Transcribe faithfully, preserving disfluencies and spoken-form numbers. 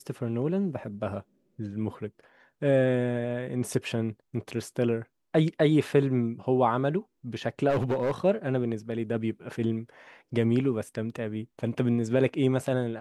كريستوفر نولان بحبها، المخرج. انسبشن، انترستيلر، اي اي فيلم هو عمله بشكل او باخر، انا بالنسبه لي ده بيبقى فيلم جميل وبستمتع بيه. فانت بالنسبه لك ايه مثلا